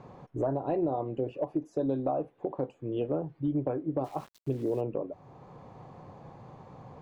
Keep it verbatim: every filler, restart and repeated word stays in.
Seine Einnahmen durch offizielle Live-Pokerturniere liegen bei über acht Millionen Dollar.